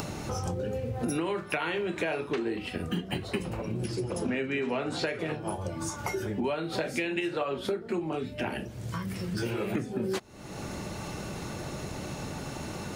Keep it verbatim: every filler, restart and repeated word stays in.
No time calculation. Maybe one second. One second is also too much time.